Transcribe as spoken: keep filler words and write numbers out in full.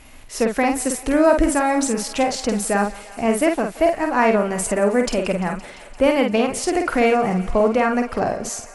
Sir Francis threw up his arms and stretched himself as if a fit of idleness had overtaken him, then advanced to the cradle and pulled down the clothes.